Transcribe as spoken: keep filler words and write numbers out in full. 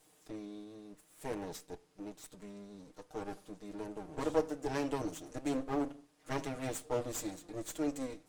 the fairness that needs to be accorded to the landowners. What about the, the landowners? They've been owed rent arrears policies, and it's twenty